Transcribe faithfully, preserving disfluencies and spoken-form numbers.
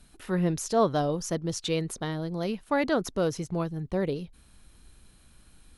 For him still, though," said Miss Jane smilingly, "for I don't suppose he's more than thirty."